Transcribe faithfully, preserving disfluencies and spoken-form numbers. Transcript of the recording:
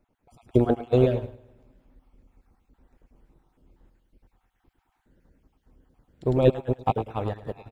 จริงมันเรื่องรู้ไหมเรื่องข่าวเป็นข่าวใหญ่